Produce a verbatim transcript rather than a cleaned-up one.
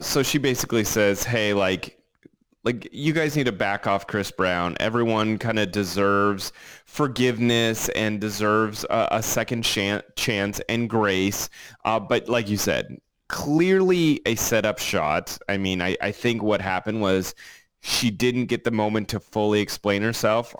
so she basically says, hey, like, like you guys need to back off Chris Brown. Everyone kind of deserves forgiveness and deserves a, a second chance, chance and grace. Uh, but like you said, clearly a setup shot. I mean, I, I think what happened was she didn't get the moment to fully explain herself.